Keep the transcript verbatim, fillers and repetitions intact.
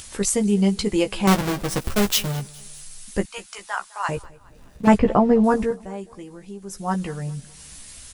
for sending into the academy was approaching, but Dick did not write. I could only wonder vaguely where he was wandering.